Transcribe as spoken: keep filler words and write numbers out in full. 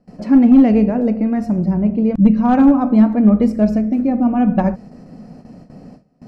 अच्छा नहीं लगेगा, लेकिन मैं समझाने के लिए दिखा रहा हूँ। आप यहाँ पर नोटिस कर सकते हैं कि अब हमारा बैक